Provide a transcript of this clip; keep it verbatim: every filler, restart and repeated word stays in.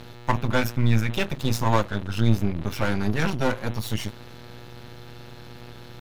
В португальском языке такие слова, как «жизнь», «душа» и «надежда» — это существует.